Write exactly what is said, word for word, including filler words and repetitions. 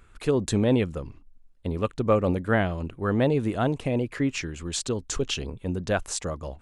killed too many of them, and he looked about on the ground where many of the uncanny creatures were still twitching in the death struggle.